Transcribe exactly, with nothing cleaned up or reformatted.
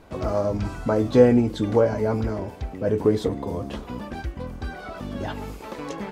um, my journey to where I am now by the grace of God. Yeah.